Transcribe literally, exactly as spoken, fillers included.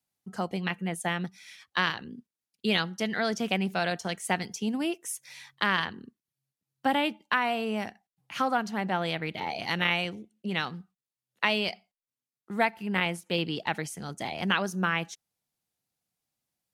coping mechanism. Um, you know, didn't really take any photo till like seventeen weeks. Um, but I, I held onto my belly every day, and I, you know, I recognized baby every single day, and that was my